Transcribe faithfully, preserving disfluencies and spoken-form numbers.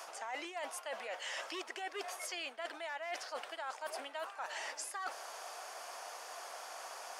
ძალიან ცდებიან. დიდგებით წინ და მე არაერთხელ თქვი და ახლაც მინდა ვთქვა.